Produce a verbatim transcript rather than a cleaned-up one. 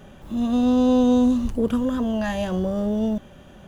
กูต้องทำไงอ่ะมึง